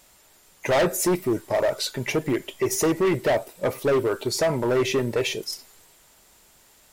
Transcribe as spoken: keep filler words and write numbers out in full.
Dried seafood products contribute a savory depth of flavor to some Malaysian dishes.